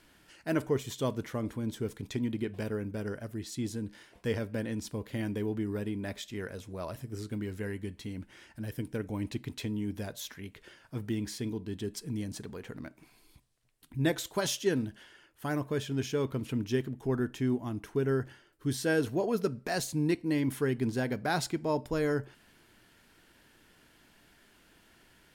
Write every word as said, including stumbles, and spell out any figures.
And of course, you still have the Trung twins, who have continued to get better and better every season they have been in Spokane. They will be ready next year as well. I think this is going to be a very good team, and I think they're going to continue that streak of being single digits in the N C double A tournament. Next question, final question of the show, comes from Jacob Quarter two on Twitter, who says, what was the best nickname for a Gonzaga basketball player?